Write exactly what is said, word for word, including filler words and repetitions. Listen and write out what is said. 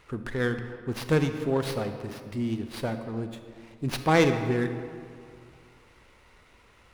prepared with studied foresight this deed of sacrilege, in spite of their